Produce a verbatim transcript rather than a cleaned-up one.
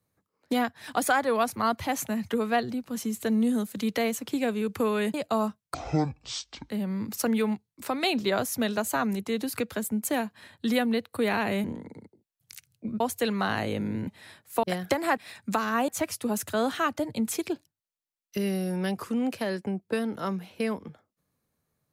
Ja, og så er det jo også meget passende, du har valgt lige præcis den nyhed, fordi i dag så kigger vi jo på øh, og kunst, øhm, som jo formentlig også smelter sammen i det, du skal præsentere. Lige om lidt kunne jeg øh, forestille mig, øh, for ja. den her veje tekst, du har skrevet, har den en titel? Øh, man kunne kalde den Bøn om hævn.